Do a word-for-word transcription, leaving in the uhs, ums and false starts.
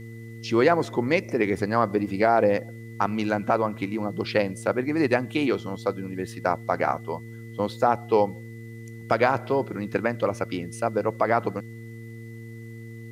Ci vogliamo scommettere che se andiamo a verificare ha millantato anche lì una docenza? Perché vedete, anche io sono stato in università pagato, sono stato pagato per un intervento alla Sapienza, verrò pagato per